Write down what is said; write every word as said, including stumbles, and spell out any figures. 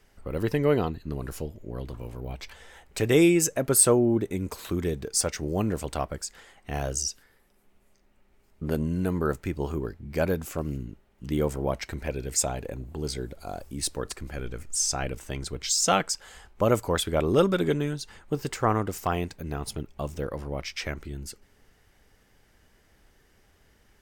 about everything going on in the wonderful world of Overwatch. Today's episode included such wonderful topics as the number of people who were gutted from the Overwatch competitive side and Blizzard uh, esports competitive side of things, which sucks. But of course, we got a little bit of good news with the Toronto Defiant announcement of their Overwatch champions.